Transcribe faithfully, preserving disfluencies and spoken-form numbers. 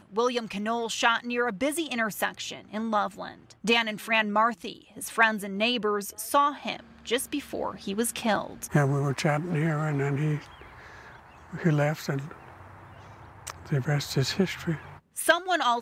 William Knoll shot near a busy intersection in Loveland. Dan and Fran Marthy, his friends and neighbors, saw him just before he was killed. Yeah, we were chatting here, and then he, he left, and the rest is history. Someone also